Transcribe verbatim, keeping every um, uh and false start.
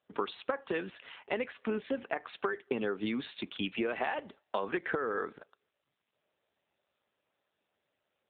perspectives, and exclusive expert interviews to keep you ahead of the curve.